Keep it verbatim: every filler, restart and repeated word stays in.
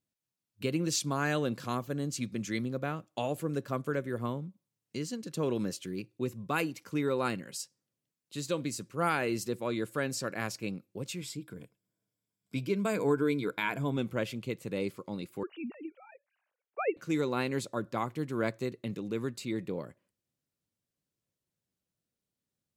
Getting the smile and confidence you've been dreaming about, all from the comfort of your home, isn't a total mystery with Byte clear aligners. Just don't be surprised if all your friends start asking, what's your secret? Begin by ordering your at-home impression kit today for only fourteen ninety-five. Byte clear aligners are doctor-directed and delivered to your door.